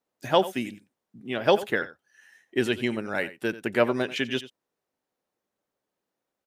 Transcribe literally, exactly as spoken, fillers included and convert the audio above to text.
healthy, you know, healthcare is a human right that the government should just